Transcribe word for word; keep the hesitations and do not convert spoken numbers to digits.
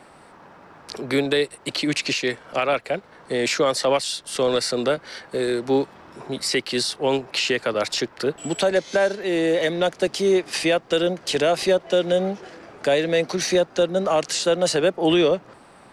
günde iki üç kişi ararken e, şu an savaş sonrasında e, bu sekiz on kişiye kadar çıktı. Bu talepler e, emlaktaki fiyatların, kira fiyatlarının, gayrimenkul fiyatlarının artışlarına sebep oluyor.